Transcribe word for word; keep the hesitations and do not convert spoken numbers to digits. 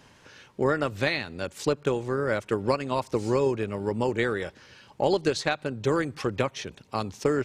were in a van that flipped over after running off the road in a remote area. All of this happened during production on Thursday.